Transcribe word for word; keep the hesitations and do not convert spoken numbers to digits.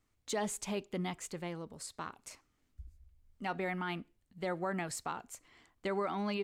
just take the next available spot. Now, bear in mind, there were no spots. There were only